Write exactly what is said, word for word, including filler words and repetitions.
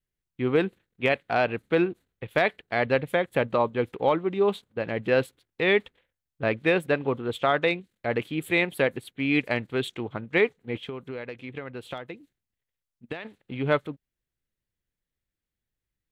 You will get a ripple effect. Add that effect, set the object to all videos, then adjust it like this. Then go to the starting, add a keyframe, set speed and twist to one hundred. Make sure to add a keyframe at the starting. Then you have to